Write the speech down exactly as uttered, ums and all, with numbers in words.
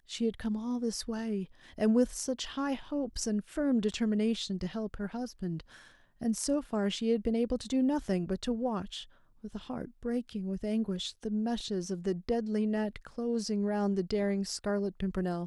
She had come all this way, and with such high hopes and firm determination to help her husband, and so far she had been able to do nothing but to watch, with a heart breaking with anguish, the meshes of the deadly net closing round the daring Scarlet Pimpernel.